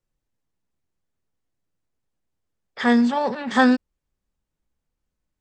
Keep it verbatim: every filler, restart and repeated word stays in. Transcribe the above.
단소, 음, 단,